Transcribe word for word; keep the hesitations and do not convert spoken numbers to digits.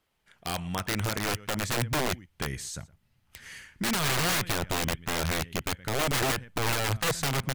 ammatin harjoittamisen puitteissa. Minä olen oikea toimittaja Heikki-Pekka Lamaheppo ja tässä ovat